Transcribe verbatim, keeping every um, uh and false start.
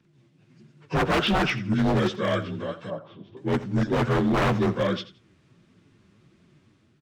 Carfax makes really nice bags and backpacks and stuff. Like, like I love their bags.